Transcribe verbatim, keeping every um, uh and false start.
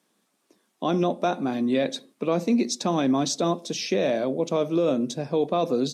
I'm not Batman yet, but I think it's time I start to share what I've learned to help others